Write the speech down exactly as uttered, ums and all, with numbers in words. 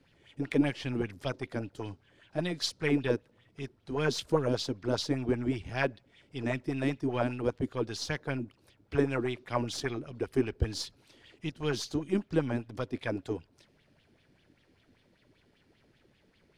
in connection with Vatican Two. And I explained that it was for us a blessing when we had in nineteen ninety-one what we call the Second Plenary Council of the Philippines. It was to implement Vatican Two.